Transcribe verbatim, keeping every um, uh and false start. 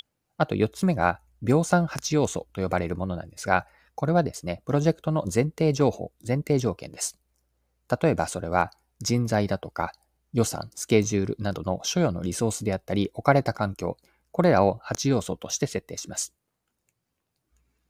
あとよっつめが秒算はち要素と呼ばれるものなんですが、これはですね、プロジェクトの前提情報、前提条件です。例えばそれは人材だとか予算、スケジュールなどの所要のリソースであったり置かれた環境、これらをはち要素として設定します。